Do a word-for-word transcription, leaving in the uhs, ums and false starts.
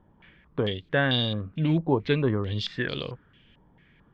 对，但如果真的有人写了，